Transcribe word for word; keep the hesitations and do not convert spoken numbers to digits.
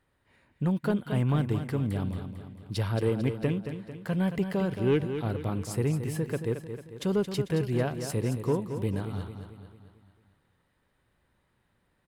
ᱱᱚᱝᱠᱟᱱ ᱟᱭᱢᱟ ᱫᱟᱹᱭᱠᱟᱹᱢ ᱧᱟᱢᱟ ᱡᱟᱦᱟᱸᱨᱮ ᱢᱤᱫᱴᱟᱝ ᱠᱚᱨᱱᱟᱴᱤᱠᱟ ᱨᱟᱹᱲ ᱟᱨᱵᱟᱝ ᱥᱮᱨᱮᱧ ᱫᱤᱥᱟᱹ ᱠᱟᱛᱮᱫ ᱪᱚᱞᱚᱛ ᱪᱤᱛᱟᱹᱨ ᱨᱮᱭᱟᱜ ᱥᱮᱨᱮᱧ ᱠᱚ ᱵᱮᱱᱟᱜᱼᱟ ᱾